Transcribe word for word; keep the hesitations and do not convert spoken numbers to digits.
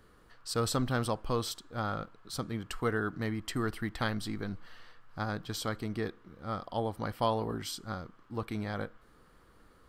So sometimes I'll post uh, something to Twitter maybe two or three times even, uh, just so I can get uh, all of my followers uh, looking at it.